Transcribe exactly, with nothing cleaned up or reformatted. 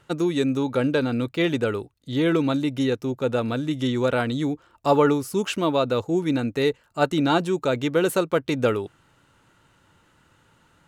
ಏನದು ಎಂದು ಗಂಡನನ್ನು ಕೇಳಿದಳು ಏಳು ಮಲ್ಲಿಗೆಯ ತೂಕದ ಮಲ್ಲಿಗೆ ಯುವರಾಣಿಯು ಅವಳು ಸೂಕ್ಷ್ಮವಾದ ಹೂವಿನಂತೆ ಅತಿ ನಾಜೂಕಾಗಿ ಬೆಳೆಸಲ್ಪಟ್ಟಿದ್ದಳು